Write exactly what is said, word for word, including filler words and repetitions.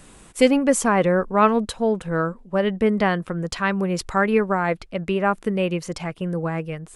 Sitting beside her, Ronald told her what had been done from the time when his party arrived and beat off the natives attacking the wagons.